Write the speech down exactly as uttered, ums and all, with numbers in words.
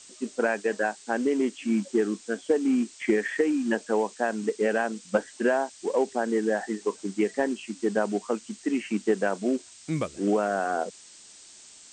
پراگەداخانێکی تێروتەسەلی کێشەی نەتەوەکان لە ئێران بەسترا و ئەو پانێلە حیزبە کوردیەکانیشی تێدا بوو، خەڵکی تریشی تێدا بوو و